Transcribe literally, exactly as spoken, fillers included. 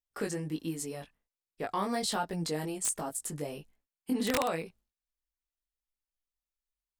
Couldn't be easier. Your online shopping journey starts today. Enjoy!